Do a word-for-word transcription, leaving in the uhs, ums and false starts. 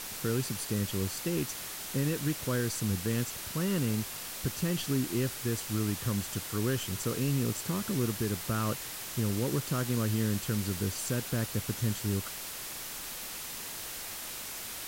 fairly substantial estates, and it requires some advanced planning, potentially, if this really comes to fruition. So, Amy, let's talk a little bit about, you know, what we're talking about here in terms of the setback that potentially occurs.